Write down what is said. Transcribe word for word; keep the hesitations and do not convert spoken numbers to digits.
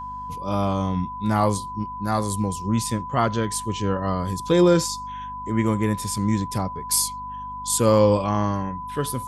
um Now's Now's most recent projects, which are uh, his playlists, and we're gonna get into some music topics. So um first and